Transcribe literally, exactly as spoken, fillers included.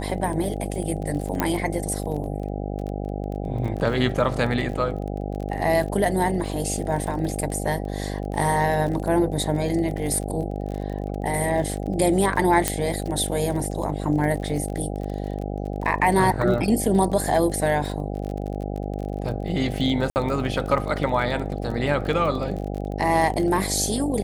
بحب اعمل الاكل جدا فوق ما اي حد يتصور. مهم. طب ايه بتعرف تعملي ايه طيب؟ آه كل انواع المحاشي، بعرف اعمل كبسه، آه مكرونه بالبشاميل، نجرسكو، آه ف- جميع انواع الفراخ، مشويه، مسلوقه، محمره، كريسبي. ع- انا انا اها. عين في المطبخ قوي بصراحه. طب ايه، في مثلا ناس بيشكروا في اكل معينه انت بتعمليها وكده ولا ايه؟ آه المحشي